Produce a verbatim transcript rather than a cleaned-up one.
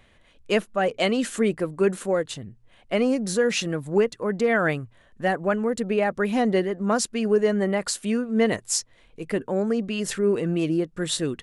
If by any freak of good fortune, any exertion of wit or daring, that one were to be apprehended, it must be within the next few minutes. It could only be through immediate pursuit.